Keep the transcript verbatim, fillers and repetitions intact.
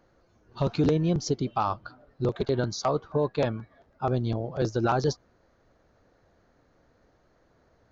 Herculaneum City Park, located on South Joachim Avenue, is the largest